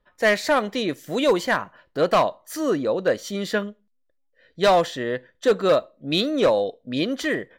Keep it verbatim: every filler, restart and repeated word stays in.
在上帝福佑下得到自由的新生，要使这个民有、民治、